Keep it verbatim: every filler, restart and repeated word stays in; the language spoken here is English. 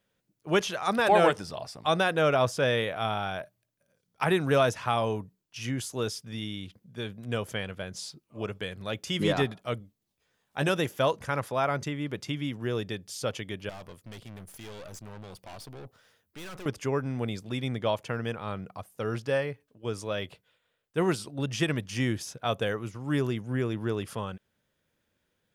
Which on that Fort note, Worth is awesome. On that note, I'll say uh, I didn't realize how juiceless the the no fan events would have been. Like T V yeah. did a. I know they felt kind of flat on T V, but T V really did such a good job of making them feel as normal as possible. Being out there with Jordan when he's leading the golf tournament on a Thursday was like, there was legitimate juice out there. It was really, really, really fun.